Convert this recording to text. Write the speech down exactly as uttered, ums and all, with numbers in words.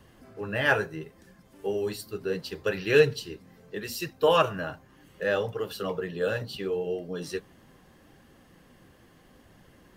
o nerd, ou o estudante brilhante, ele se torna é, um profissional brilhante ou um executivo